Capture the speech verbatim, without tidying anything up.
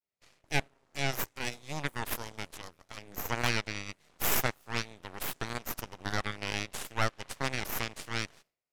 And as a universal image of anxiety, suffering, the response to the modern age throughout the twentieth century,